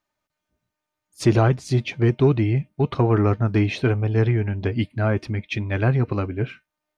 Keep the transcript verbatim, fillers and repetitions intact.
Sleidzic ve Dodi'yi bu tavırlarını değiştirmeleri yönünde ikna etmek için neler yapılabilir?